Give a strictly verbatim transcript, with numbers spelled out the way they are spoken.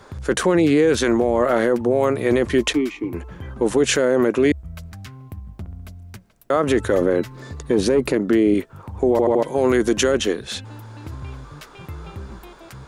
For twenty years and more I have borne an imputation, of which I am at least the object of it, as they can be who are only the judges.